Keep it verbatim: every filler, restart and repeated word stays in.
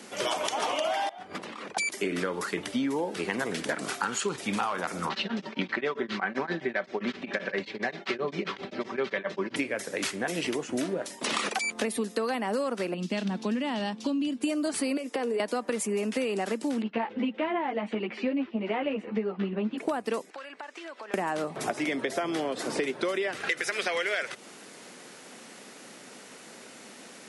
El objetivo es ganar la interna. Han subestimado la renovación y creo que el manual de la política tradicional quedó viejo. Yo creo que a la política tradicional le llegó su Uber. Resultó ganador de la interna colorada, convirtiéndose en el candidato a presidente de la República de cara a las elecciones generales de dos mil veinticuatro por el Partido Colorado. Así que empezamos a hacer historia, empezamos a volver.